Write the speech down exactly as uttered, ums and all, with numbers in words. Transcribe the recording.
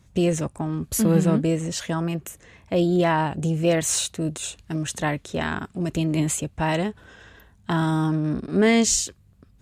peso ou com pessoas uhum. obesas, realmente aí há diversos estudos a mostrar que há uma tendência para, um, mas